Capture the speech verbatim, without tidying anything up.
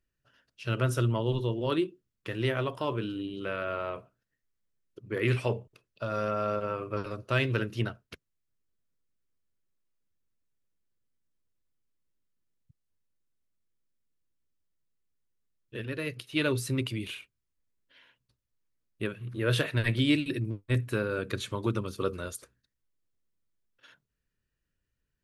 عشان انا بنسى الموضوع ده طوالي. كان ليه علاقه بال بعيد الحب. آه... فالنتاين فالنتينا. القرايه كتيره والسن كبير. يا يا باشا، احنا جيل النت آه، كانش موجود لما اتولدنا يا اسطى.